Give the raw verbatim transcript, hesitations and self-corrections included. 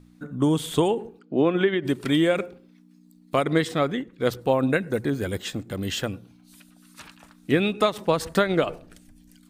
do so only with the prior permission of the respondent, that is Election Commission. ఇంత స్పష్టంగా